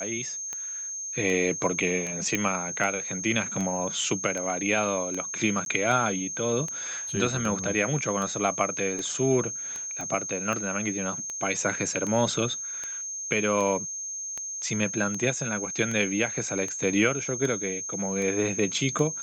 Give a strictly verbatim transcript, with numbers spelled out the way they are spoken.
país, eh, porque encima acá Argentina es como súper variado los climas que hay y todo. Sí, Entonces me gustaría totalmente. mucho conocer la parte del sur, la parte del norte también, que tiene unos paisajes hermosos. Pero si me planteas en la cuestión de viajes al exterior, yo creo que como que desde chico